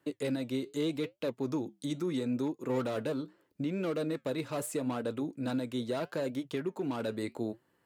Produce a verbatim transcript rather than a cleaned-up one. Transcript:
ಎನಗೆ ಏಗೆಟ್ಟಪುದು ಇದು ಎಂದು ರೋಡಾಡಲ್ ನಿನ್ನೊಡನೆ ಪರಿಹಾಸ್ಯ ಮಾಡಲು ನನಗೆ ಯಾಕಾಗಿ ಕೆಡುಕು ಮಾಡಬೇಕು?